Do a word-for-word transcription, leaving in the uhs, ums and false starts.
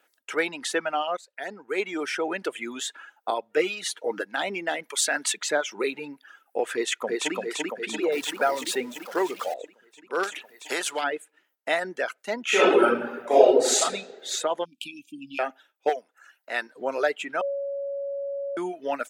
Training seminars and radio show interviews are based on the ninety-nine percent success rating of his complete pH balancing protocol. Bert, his wife, and their ten children call sunny Southern California home. And want to let you know, if you want to